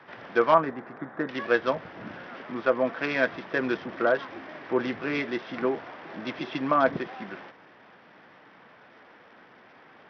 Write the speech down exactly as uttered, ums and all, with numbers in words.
Devant les difficultés de livraison, nous avons créé un système de soufflage pour livrer les silos difficilement accessibles.